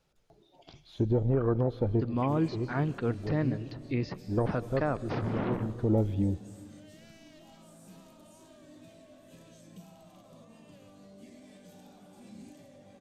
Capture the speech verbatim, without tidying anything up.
Ce dernier renonce avec The mall's anchor tenant is Hakap. Nicolas Viau.